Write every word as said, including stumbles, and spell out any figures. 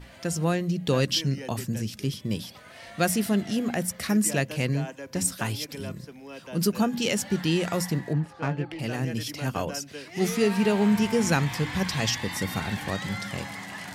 Das wollen die Deutschen offensichtlich nicht. Was sie von ihm als Kanzler kennen, das reicht ihnen. Und so kommt die S P D aus dem Umfragekeller nicht heraus, wofür wiederum die gesamte Parteispitze Verantwortung trägt.